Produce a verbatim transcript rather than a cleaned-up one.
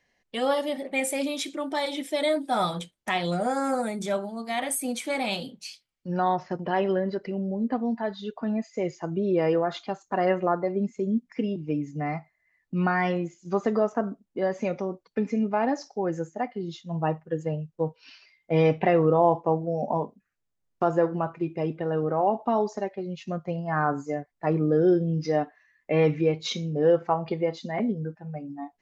Eu pensei a gente ir para um país diferentão, tipo Tailândia, algum lugar assim diferente. Nossa, Tailândia eu tenho muita vontade de conhecer, sabia? Eu acho que as praias lá devem ser incríveis, né? Mas você gosta, assim, eu tô, tô pensando em várias coisas. Será que a gente não vai, por exemplo, para a Europa, algum, ó, fazer alguma trip aí pela Europa? Ou será que a gente mantém em Ásia, Tailândia, é, Vietnã? Falam que Vietnã é lindo também, né?